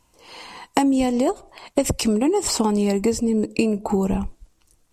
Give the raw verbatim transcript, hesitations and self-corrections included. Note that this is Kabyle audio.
Am yal iḍ, ad kemmlen ad ffɣen yirgazen ineggura.